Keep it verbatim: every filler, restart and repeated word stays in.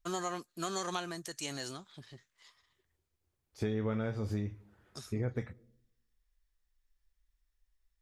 no, no, no normalmente tienes, ¿no? Sí, bueno, eso sí. Fíjate que